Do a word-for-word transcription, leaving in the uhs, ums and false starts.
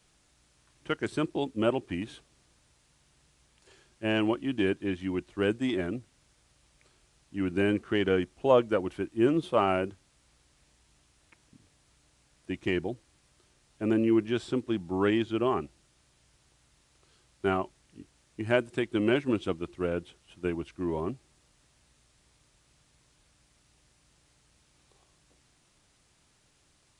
took a simple metal piece, and what you did is you would thread the end. You would then create a plug that would fit inside the cable, and then you would just simply braze it on. Now, you had to take the measurements of the threads so they would screw on.